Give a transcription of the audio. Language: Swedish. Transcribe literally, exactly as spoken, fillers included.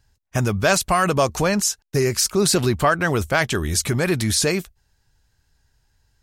And the best part about Quince, they exclusively partner with factories committed to safe